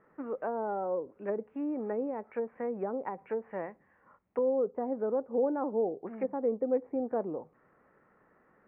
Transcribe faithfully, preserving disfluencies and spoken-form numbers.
लड़की नई एक्ट्रेस है, यंग एक्ट्रेस है, तो चाहे जरूरत हो ना हो उसके साथ इंटीमेट सीन कर लो।